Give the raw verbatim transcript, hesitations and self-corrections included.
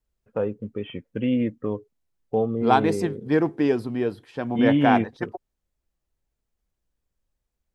açaí com peixe frito, Lá nesse come ver o peso mesmo, que chama o mercado. É isso. tipo